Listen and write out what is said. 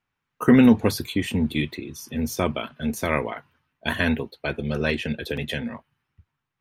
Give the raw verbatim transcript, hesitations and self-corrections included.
Criminal prosecution duties in Sabah and Sarawak are handled by the Malaysian Attorney General.